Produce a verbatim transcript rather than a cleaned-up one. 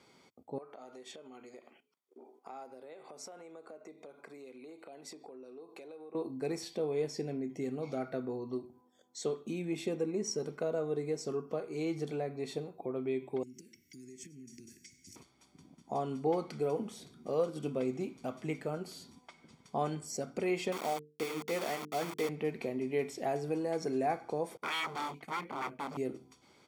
Court ಆದೇಶ ಮಾಡಿದೆ. ಆದರೆ ಹೊಸ ನೇಮಕಾತಿ ಪ್ರಕ್ರಿಯೆಯಲ್ಲಿ ಕಾಣಿಸಿಕೊಳ್ಳಲು ಕೆಲವರು ಗರಿಷ್ಠ ವಯಸ್ಸಿನ ಮಿತಿಯನ್ನು ದಾಟಬಹುದು. ಸೊ ಈ ವಿಷಯದಲ್ಲಿ ಸರ್ಕಾರ ಅವರಿಗೆ ಸ್ವಲ್ಪ ಏಜ್ ರಿಲ್ಯಾಕ್ಸೇಷನ್ ಕೊಡಬೇಕು ಅಂತ ಆದೇಶ ಮಾಡ್ತದೆ. On both grounds ಅರ್ಜ್ಡ್ by the ಅಪ್ಲಿಕಂಟ್ಸ್ on separation of ಟೆಂಟೆಡ್ and ಅನ್ಟೆಂಟೆಡ್ candidates as well as lack of material